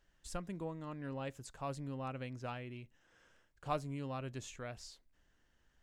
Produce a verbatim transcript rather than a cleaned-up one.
something going on in your life that's causing you a lot of anxiety, causing you a lot of distress.